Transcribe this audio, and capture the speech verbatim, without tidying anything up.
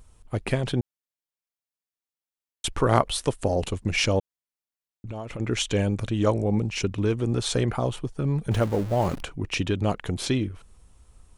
I can't. It's perhaps the fault of Michel. Not understand that a young woman should live in the same house with him and have a want which she did not conceive.